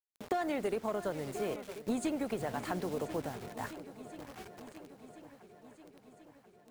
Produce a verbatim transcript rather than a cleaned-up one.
어떠한 일들이 벌어졌는지 이진규 기자가 단독으로 보도합니다.